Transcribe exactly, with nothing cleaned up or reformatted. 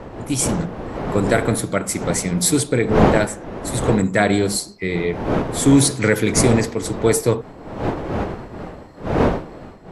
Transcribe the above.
contar con su participación, sus preguntas, sus comentarios, eh, sus reflexiones, por supuesto.